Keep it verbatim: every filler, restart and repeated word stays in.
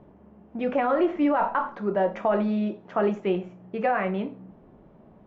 you can only fill up up to the trolley trolley space you get what I mean